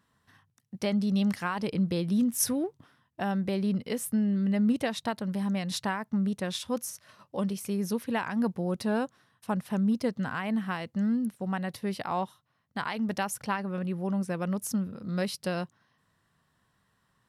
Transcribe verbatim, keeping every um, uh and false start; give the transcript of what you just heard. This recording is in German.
denn die nehmen gerade in Berlin zu. Berlin ist eine Mieterstadt und wir haben ja einen starken Mieterschutz und ich sehe so viele Angebote von vermieteten Einheiten, wo man natürlich auch eine Eigenbedarfsklage, wenn man die Wohnung selber nutzen möchte,